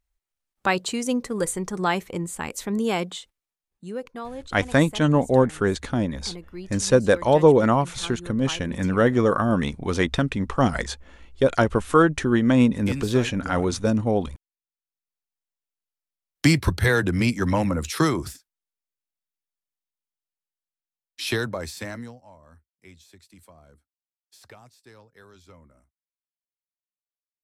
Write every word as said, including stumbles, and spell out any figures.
By choosing to listen to life insights from the edge, you acknowledge I thanked General Ord for his kindness and, and said that although an officer's commission in the regular Army was a tempting prize, yet I preferred to remain in the position I was then holding. Be prepared to meet your moment of truth. Shared by Samuel R., age sixty-five, Scottsdale, Arizona.